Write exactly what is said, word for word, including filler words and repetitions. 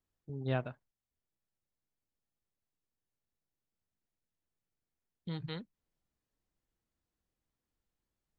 Ya está. Ujú.